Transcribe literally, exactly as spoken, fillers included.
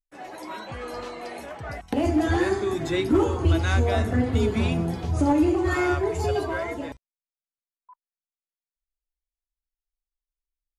To Jacob Managan T V. So yung mga uh,